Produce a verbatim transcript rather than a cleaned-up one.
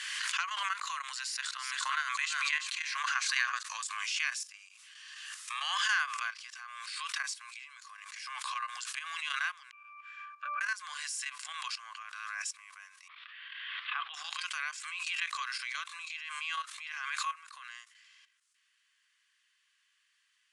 هر موقع من کارمز استخدام میکنم بهش میگن که شما هفته اول آزمایشی هستی، ماه اول که تموم شد تصمیم گیری میکنیم که شما کارآموز بمونی یا نمونی و بعد از ماه سوم با شما قرارداد رسمی میبندیم. حق و حقوقشو طرف میگیره، کارشو یاد میگیره، میاد میره همه کار میکنه.